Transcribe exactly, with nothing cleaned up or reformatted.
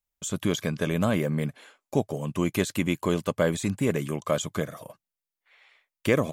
jossa työskentelin aiemmin, kokoontui keskiviikkoiltapäivisin tiedejulkaisukerho. Kerho